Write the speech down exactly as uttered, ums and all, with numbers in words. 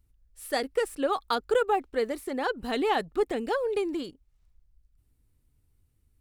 సర్కస్లో Acrobat ప్రదర్శన భలే అద్భుతంగా ఉండింది!